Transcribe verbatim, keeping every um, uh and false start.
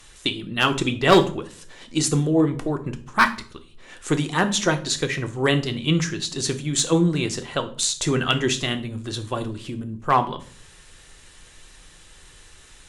theme now to be dealt with is the more important practically, for the abstract discussion of rent and interest is of use only as it helps to an understanding of this vital human problem.